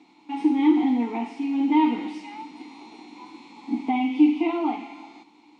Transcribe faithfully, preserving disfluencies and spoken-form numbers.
to them and their rescue endeavors. Thank you, Kelly.